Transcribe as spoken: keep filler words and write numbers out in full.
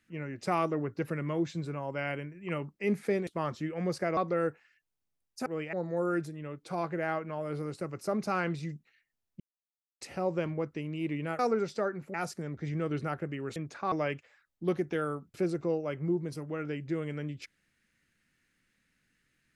you know, your toddler with different emotions and all that. And, you know, infant response, you almost got a toddler to really form words and, you know, talk it out and all this other stuff. But sometimes you tell them what they need, or you're not, toddlers are starting asking them because you know there's not going to be a response. Like, look at their physical like movements or what are they doing, and then you